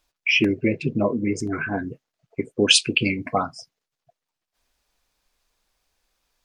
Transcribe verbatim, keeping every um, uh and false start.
She regretted not raising her hand before speaking in class.